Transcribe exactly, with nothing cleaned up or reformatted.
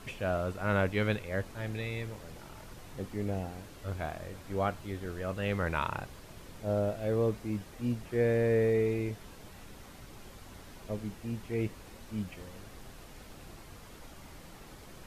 shows. I don't know. Do you have an airtime name or not? I do not. Okay. Do you want to use your real name or not? Uh, I will be D J. I'll be D J C J.